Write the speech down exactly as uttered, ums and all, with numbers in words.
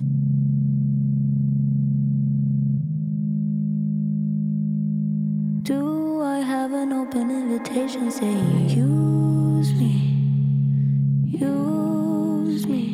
Do I have an open invitation saying use me, use me?